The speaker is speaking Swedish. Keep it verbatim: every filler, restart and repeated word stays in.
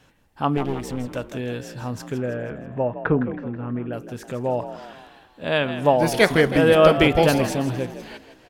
Han ville liksom inte att det, han skulle vara kung, liksom. Han ville att det ska vara, eh, vara det ska ske byten, byten liksom.